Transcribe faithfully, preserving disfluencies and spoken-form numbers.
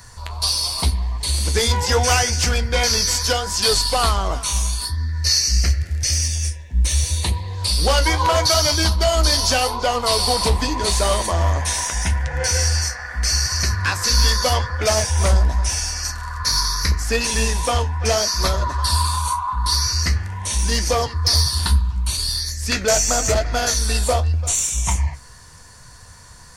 But ain't your right dream, then it's just your spine. What if man gonna live down and jump down or go to Venus or Mars? I say live up black man. Say live up black man. Live up. See black man, black man, live up.